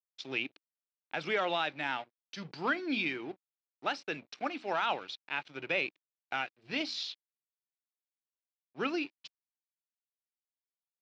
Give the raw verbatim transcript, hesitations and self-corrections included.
sleep, as we are live now, to bring you, less than twenty-four hours after the debate, uh, this really